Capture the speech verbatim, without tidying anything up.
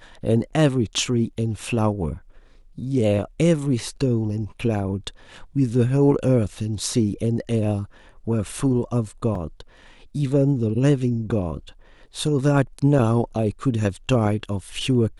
and every tree and flower, yeah, every stone and cloud, with the whole earth and sea and air, were full of God, even the living God, so that now I could have died of fewer